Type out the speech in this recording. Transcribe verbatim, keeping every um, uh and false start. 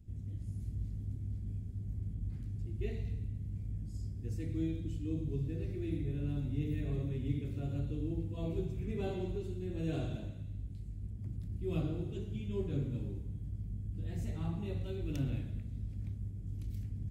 ठीक है। जैसे कोई कुछ लोग बोलते हैं ना कि भाई मेरा नाम ये है और मैं ये करता था, तो वो आपको जितनी बार बोलते सुनने में मजा आता है। क्यों आता है? वो की नोट है उनका वो। तो ऐसे आपने अपना भी बनाना है।